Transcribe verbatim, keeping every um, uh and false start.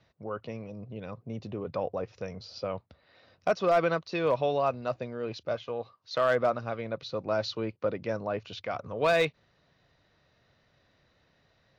working and, you know, need to do adult life things. So that's what I've been up to. A whole lot of nothing really special. Sorry about not having an episode last week, but again, life just got in the way.